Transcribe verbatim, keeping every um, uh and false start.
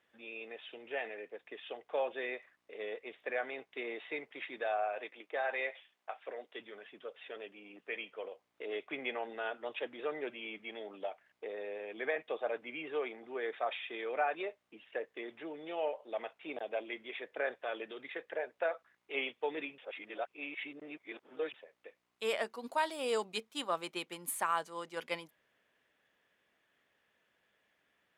di nessun genere, perché sono cose eh, estremamente semplici da replicare a fronte di una situazione di pericolo, e quindi non, non c'è bisogno di, di nulla. Eh, l'evento sarà diviso in due fasce orarie, il sette giugno la mattina dalle dieci e trenta alle dodici e trenta e il pomeriggio della sette. E eh, con quale obiettivo avete pensato di organizzare?